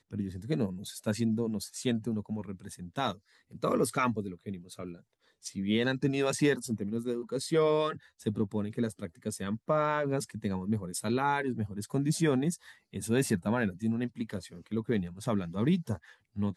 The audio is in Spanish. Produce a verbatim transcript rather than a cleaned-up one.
pero yo siento que no, no se está haciendo, no se siente uno como representado en todos los campos de lo que venimos hablando. Si bien han tenido aciertos en términos de educación, se propone que las prácticas sean pagas, que tengamos mejores salarios, mejores condiciones, eso de cierta manera tiene una implicación que es lo que veníamos hablando ahorita. No